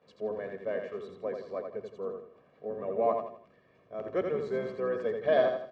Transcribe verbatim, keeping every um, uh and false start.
for manufacturers in places like Pittsburgh or Milwaukee. Uh, the good news is there is a path